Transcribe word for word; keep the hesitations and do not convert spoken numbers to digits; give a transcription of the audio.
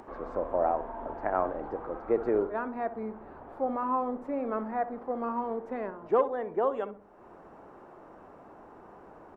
It's so far out of town and difficult to get to. I'm happy for my home team. I'm happy for my hometown. JoLynn Gilliam